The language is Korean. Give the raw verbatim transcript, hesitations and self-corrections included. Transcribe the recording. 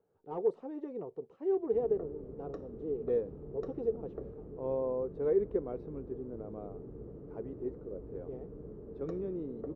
라고 사회적인 어떤 타협을 해야 된다는 건지 네. 어떻게 생각하십니까? 어, 제가 이렇게 말씀을 드리면 아마 답이 될 것 같아요. 예. 정년이